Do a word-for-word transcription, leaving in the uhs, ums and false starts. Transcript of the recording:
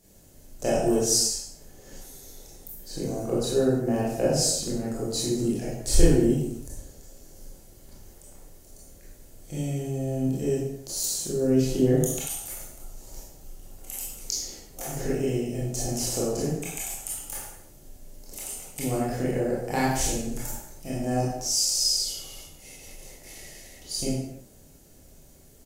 that list. So you want to go to our manifest, you're going to go to the activity, and it's right here. Create intense filter. We want to create our action, and that's same